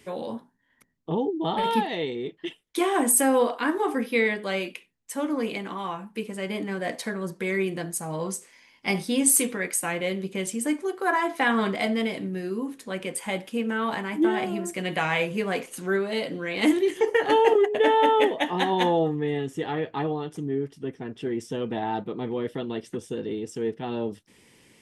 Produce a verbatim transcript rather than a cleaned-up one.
role. Oh Like it, my. yeah, so I'm over here like totally in awe because I didn't know that turtles buried themselves. And he's super excited because he's like, look what I found. And then it moved, like its head came out, and I thought he was No. gonna die. He like threw it and ran. Oh no. Oh man. See, I I want to move to the country so bad, but my boyfriend likes the city, so we've kind of